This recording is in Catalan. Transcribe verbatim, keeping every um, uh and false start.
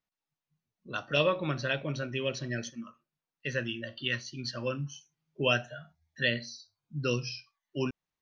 La prova començarà quan sentiu el senyal sonor, és a dir, d'aquí a cinc segons, quatre, tres, dos,